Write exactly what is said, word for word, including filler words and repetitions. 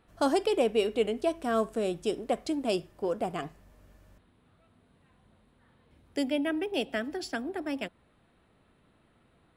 Hầu hết các đại biểu đều đánh giá cao về những đặc trưng này của Đà Nẵng. Từ ngày năm đến ngày tám tháng sáu năm hai nghìn không trăm hai mươi